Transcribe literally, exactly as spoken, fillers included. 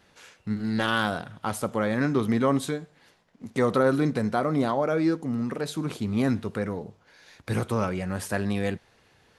Nada, hasta por ahí en el dos mil once, que otra vez lo intentaron y ahora ha habido como un resurgimiento, pero, pero todavía no está al nivel.